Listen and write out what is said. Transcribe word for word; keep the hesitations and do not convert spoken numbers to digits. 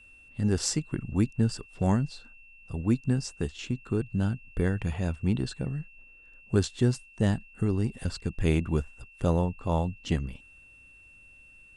And the secret weakness of Florence, the weakness that she could not bear to have me discover, was just that early escapade with the fellow called Jimmy.